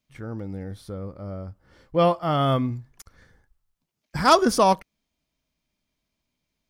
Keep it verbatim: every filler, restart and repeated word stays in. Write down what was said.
German there. So, uh, well, um, how this all